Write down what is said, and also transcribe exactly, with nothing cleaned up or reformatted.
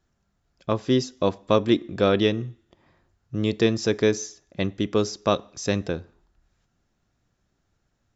Office of Public Guardian Newton Circus and People's Park Centre